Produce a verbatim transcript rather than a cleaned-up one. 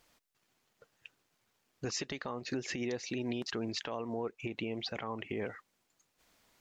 The city council seriously needs to install more A T Ms around here.